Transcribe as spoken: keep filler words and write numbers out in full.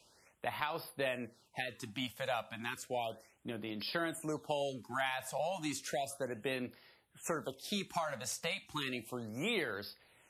The House then had to beef it up, and that's why, you know, the insurance loophole, GRATs, all these trusts that have been sort of a key part of estate planning for years